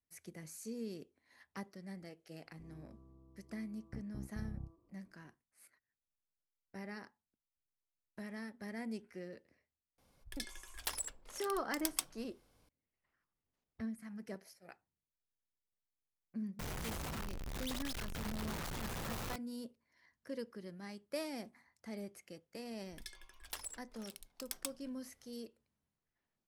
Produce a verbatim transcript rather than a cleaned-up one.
好きだし、あとなんだっけ、あの、豚肉のさ、なんか、バラ、バラ、バラ肉、超あれ好き。うん、サムギョプサル。うん、好き好き。で、なんかその、なんか葉っぱにくるくる巻いて、タレつけて、あと、トッポギも好き。